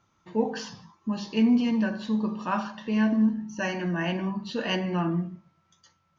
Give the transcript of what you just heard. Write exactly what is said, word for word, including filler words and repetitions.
Crux muss Indien dazu gebracht werden, seine Meinung zu ändern.